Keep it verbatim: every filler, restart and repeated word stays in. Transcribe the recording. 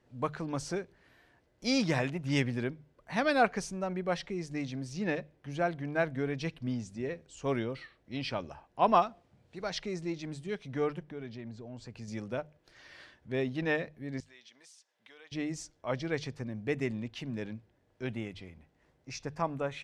bakılması iyi geldi diyebilirim. Hemen arkasından bir başka izleyicimiz yine güzel günler görecek miyiz diye soruyor. İnşallah. Ama bir başka izleyicimiz diyor ki gördük göreceğimizi on sekiz yılda. Ve yine bir izleyicimiz göreceğiz acı reçetenin bedelini kimlerin ödeyeceğini. İşte tam da